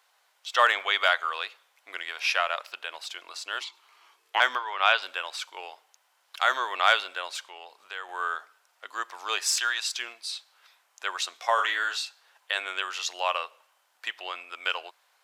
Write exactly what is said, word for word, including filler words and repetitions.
starting way back early, I'm going to give a shout out to the dental student listeners. I remember when I was in dental school, I remember when I was in dental school, there were a group of really serious students, there were some partiers, and then there was just a lot of people in the middle.